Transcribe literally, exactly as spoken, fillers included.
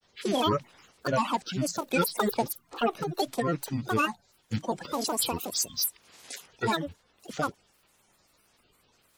Here, I have used this focus perpendicular to the equal potential surfaces. Um, from